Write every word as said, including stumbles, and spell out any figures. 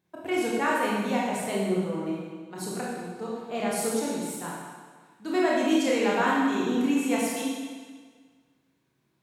Ha preso casa in via Castelburrone, ma soprattutto era socialista. Doveva dirigere l'Avanti in crisi asfitti